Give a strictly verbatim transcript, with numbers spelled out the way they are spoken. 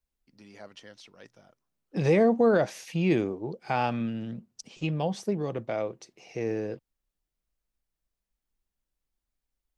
did he have a chance to write that? There were a few. Um, he mostly wrote about his